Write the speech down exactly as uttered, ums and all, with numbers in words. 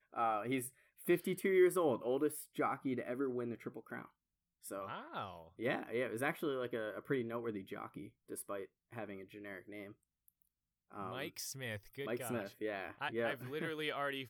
Uh, he's fifty-two years old, oldest jockey to ever win the Triple Crown. So wow, yeah, yeah, it was actually like a, a pretty noteworthy jockey, despite having a generic name. Um, Mike Smith, good Mike gosh. Smith, yeah, I, yeah. I've literally already